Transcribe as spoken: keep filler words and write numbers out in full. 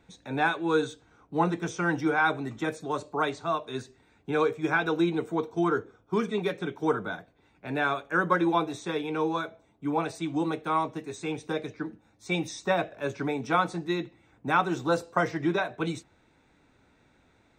And that was one of the concerns you have when the Jets lost Bryce Huff is, you know, if you had the lead in the fourth quarter, who's going to get to the quarterback? And now everybody wanted to say, you know what, you want to see Will McDonald take the same step as, same step as Jermaine Johnson did. Now there's less pressure to do that, but he's